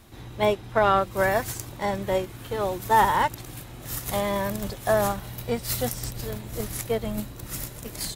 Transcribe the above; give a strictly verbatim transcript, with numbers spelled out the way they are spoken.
make progress, and they've killed that. And uh, it's just, uh, it's getting extreme.